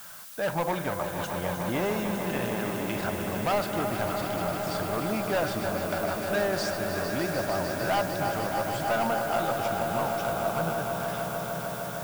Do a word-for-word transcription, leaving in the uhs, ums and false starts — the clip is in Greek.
Έχουμε πολύ καιρό να μιλήσουμε για N B A. Ε, είχαμε τον μπάσκετ, είχαμε ξεκινήσει της Ευρωλίγκας, είχαμε μεταγραφές, στην Ευρωλίγκα, πάνω από την Ελλάδα, όλα αυτά το συζητάγαμε, αλλά το σημερινό, όπως καταλαβαίνετε,